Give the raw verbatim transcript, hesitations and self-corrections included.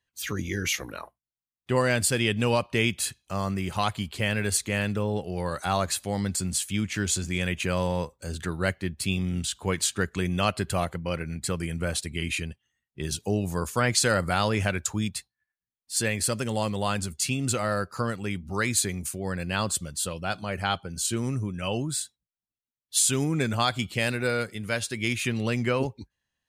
three years from now. Dorian said he had no update on the Hockey Canada scandal or Alex Formanson's future, says the N H L has directed teams quite strictly not to talk about it until the investigation is over. Frank Saravalli had a tweet saying something along the lines of teams are currently bracing for an announcement. So that might happen soon. Who knows? Soon in Hockey Canada investigation lingo.